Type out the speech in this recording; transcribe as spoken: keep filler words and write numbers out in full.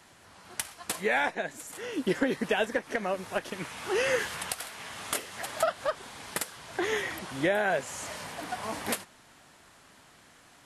Yes! Your, your dad's gonna come out and fucking... Yes!